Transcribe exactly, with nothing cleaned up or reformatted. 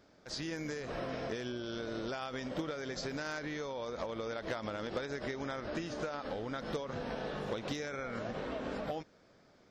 Asciende el, la aventura del escenario o, o lo de la cámara. Me parece que un artista o un actor, cualquier hombre